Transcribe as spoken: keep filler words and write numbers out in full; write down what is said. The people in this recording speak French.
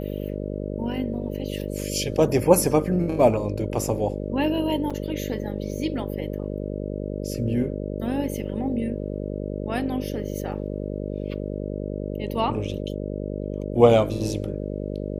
Ouais, non, en fait, je choisis. Je sais pas, des fois, c'est pas plus mal hein, de pas savoir. Ouais, ouais, ouais, non, je crois que je choisis invisible en fait, hein. C'est mieux. Ouais, ouais, c'est vraiment mieux. Ouais, non, je choisis ça. Et toi? Logique. Ouais, invisible.